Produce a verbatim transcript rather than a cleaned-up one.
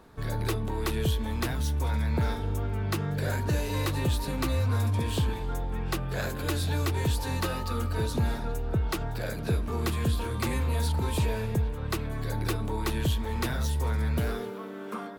Когда будешь меня вспоминать, когда едешь, ты мне напиши. Как разлюбишь ты, дай только знать. Когда будешь другим, не скучай. Когда будешь меня вспоминать.